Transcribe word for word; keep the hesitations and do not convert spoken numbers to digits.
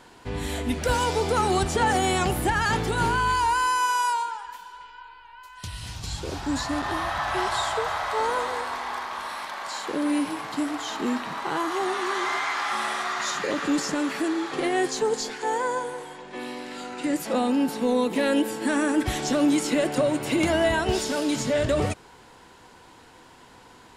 你够不够我这样洒脱？谁不想一别说话，就一丢弃他？说不想恨，别纠缠，别装作感叹，将一切都体谅，将一切都。